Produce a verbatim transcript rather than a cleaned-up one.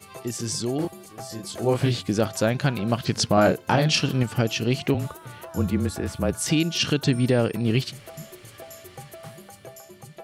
ist es so, dass es jetzt oberflächlich gesagt sein kann, ihr macht jetzt mal einen Schritt in die falsche Richtung und ihr müsst erst mal zehn Schritte wieder in die richtige